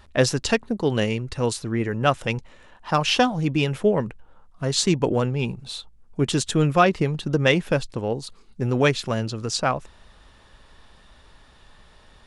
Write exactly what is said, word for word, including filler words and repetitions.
As the technical name tells the reader nothing, how shall he be informed? I see but one means, which is to invite him to the May festivals in the wastelands of the South.